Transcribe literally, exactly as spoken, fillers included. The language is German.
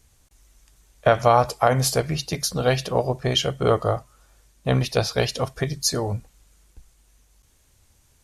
Er wahrt eines der wichtigsten Rechte europäischer Bürger, nämlich das Recht auf Petition.